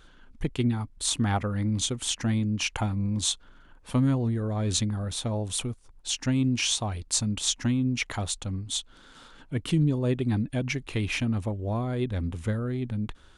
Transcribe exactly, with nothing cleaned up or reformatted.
picking up smatterings of strange tongues, familiarizing ourselves with strange sights and strange customs, accumulating an education of a wide and varied and